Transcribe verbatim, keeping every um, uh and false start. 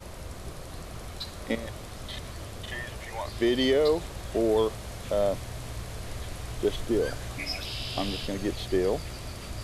And choose if you want video or uh, just still. I'm just going to get still.